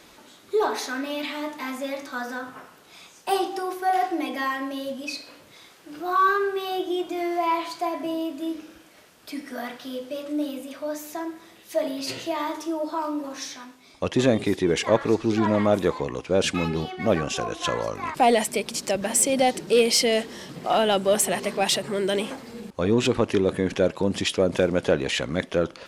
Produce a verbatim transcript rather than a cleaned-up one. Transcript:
Lassan érhet ezért haza. Egy tó fölött megáll mégis. Van még idő este bédig. Tükörképét nézi hosszan, föl is kiált jó hangosan. A tizenkét éves Apró Kruzsina már gyakorlott versmondó, nagyon szeret szavalni. Fejleszti egy kicsit a beszédet, és alapból szeretek verset mondani. A József Attila Könyvtár Koncz István terme teljesen megtelt,